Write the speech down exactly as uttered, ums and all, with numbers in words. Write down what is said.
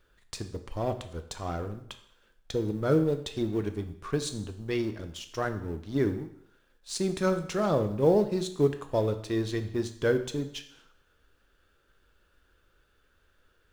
in the part of a tyrant, till the moment he would have imprisoned me and strangled you, seemed to have drowned all his good qualities in his dotage